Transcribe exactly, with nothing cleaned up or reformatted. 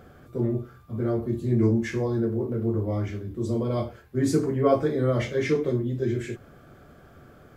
k tomu, aby nám květiny doručovali nebo, nebo dováželi. To znamená, když se podíváte i na náš e-shop, tak vidíte, že všechno